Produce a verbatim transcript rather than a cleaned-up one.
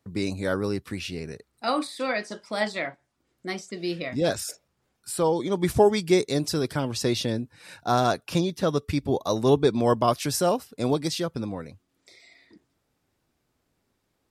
being here. I really appreciate it. Oh, sure. It's a pleasure. Nice to be here. Yes. So, you know, before we get into the conversation, uh, can you tell the people a little bit more about yourself and what gets you up in the morning?